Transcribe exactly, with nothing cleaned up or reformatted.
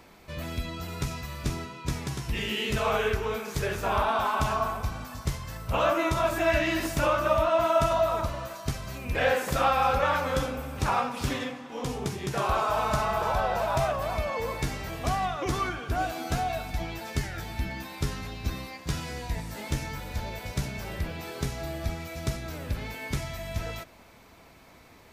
이 넓은 세상 어느 곳에 있어도 내 사랑은 당신뿐이다.